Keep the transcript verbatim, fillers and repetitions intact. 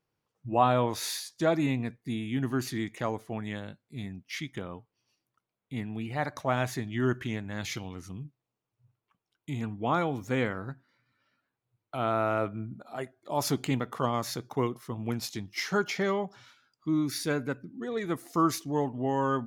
while studying at the University of California in Chico, and we had a class in European nationalism. And while there, um, I also came across a quote from Winston Churchill, who said that really the First World War